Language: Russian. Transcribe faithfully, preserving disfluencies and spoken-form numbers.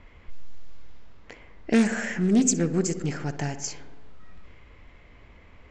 Эх, мне тебя будет не хватать.